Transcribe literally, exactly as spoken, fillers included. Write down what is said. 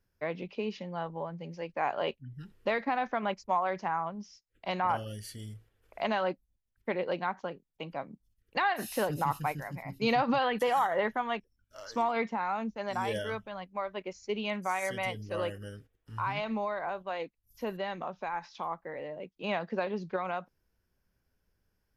education level and things like that. Like Mm-hmm. they're kind of from like smaller towns and not Oh, I see. and I like credit like not to like think I'm not to like knock my grandparents, you know, but like they are. They're from like Uh, smaller towns and then I grew yeah, up in like more of like a city city environment. So like environment. I Mm-hmm. am more of like to them a fast talker. They're like, you know, because I just grown up